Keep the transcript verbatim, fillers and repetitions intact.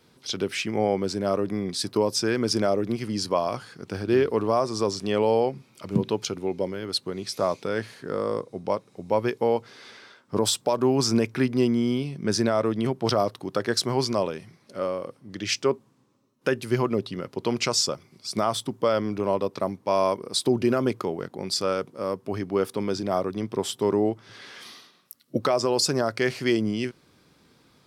především o mezinárodní situaci, mezinárodních výzvách. Tehdy od vás zaznělo, a bylo to před volbami ve Spojených státech, oba, obavy o rozpadu, zneklidnění mezinárodního pořádku, tak jak jsme ho znali. Když to teď vyhodnotíme po tom čase s nástupem Donalda Trumpa, s tou dynamikou, jak on se pohybuje v tom mezinárodním prostoru, ukázalo se nějaké chvění?